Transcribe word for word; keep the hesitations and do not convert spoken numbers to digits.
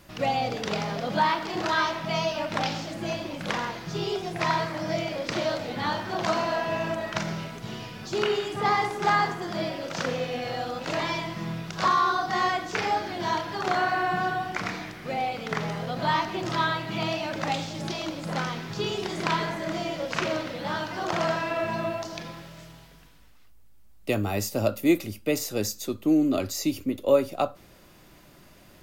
Red and yellow, black and white, they are precious in his sight. Jesus loves the little children of the world. Jesus loves the little children, all the children of the world. Red and yellow, black and white, they are precious in his sight. Jesus loves the little children of the world. Der Meister hat wirklich Besseres zu tun, als sich mit euch ab